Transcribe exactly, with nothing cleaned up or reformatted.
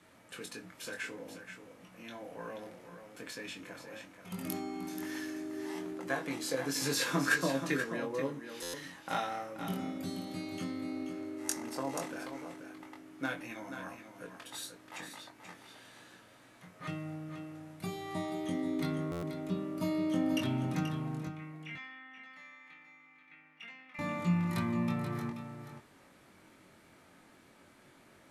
twisted sexual, sexual, anal, oral, oral fixation kind of way. But that being said, this is a song called "To the Real World." Um, um, it's all about that. It's all about that. Not anal and oral, but just dreams.